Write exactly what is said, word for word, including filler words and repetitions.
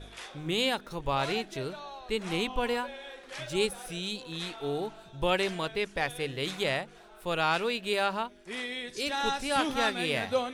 में अखबारें च ते नेईं पढ़ेआ जे सी ई ओ बड़े मते पैसे लेइयै फरार होई गेआ हा। एह् कु'त्थै आखेआ गेआ ऐ?